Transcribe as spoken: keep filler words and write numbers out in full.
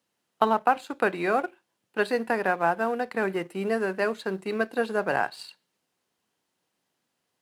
A la part superior presenta gravada una creu llatina de deu centímetres de braç.